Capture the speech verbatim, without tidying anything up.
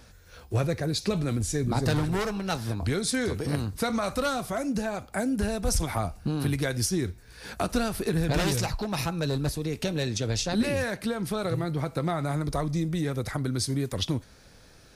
وهذاك علاش طلبنا من السيد معناتها الامور منظمه بيان سور. ثم اطراف عندها عندها مصلحه في اللي قاعد يصير، اطراف ارهابيه. رئيس الحكومه حمل المسؤوليه كامله للجبهه الشعبيه. لا كلام فارغ ما عنده حتى معنى، احنا متعودين به هذا تحمل مسؤوليه. ترى شنو